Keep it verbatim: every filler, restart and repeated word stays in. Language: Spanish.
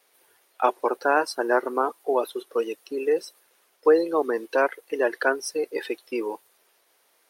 Aportadas al arma o a sus proyectiles, pueden aumentar el alcance efectivo.